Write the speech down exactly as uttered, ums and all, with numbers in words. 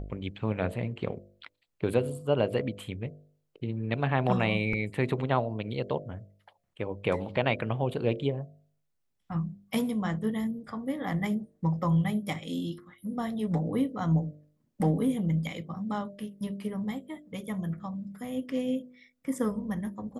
một nhịp thôi là sẽ kiểu kiểu rất rất là dễ bị chìm ấy. Thì nếu mà hai Ờ, môn này chơi chung với nhau mình nghĩ là tốt mà, kiểu kiểu cái này nó hỗ trợ cái kia ấy. ờ. Ê, nhưng mà tôi đang không biết là nên một tuần nên chạy khoảng bao nhiêu buổi, và một buổi thì mình chạy khoảng bao ki- nhiêu km á, để cho mình không cái cái cái xương của mình nó không có